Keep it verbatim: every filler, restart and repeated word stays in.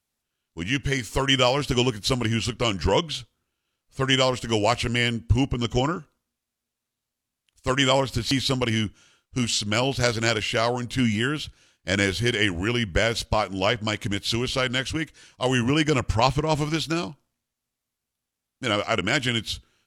Would you pay thirty dollars to go look at somebody who's hooked on drugs? thirty dollars to go watch a man poop in the corner? thirty dollars to see somebody who, who smells, hasn't had a shower in two years, and has hit a really bad spot in life, might commit suicide next week? Are we really going to profit off of this now? You know, I'd imagine it's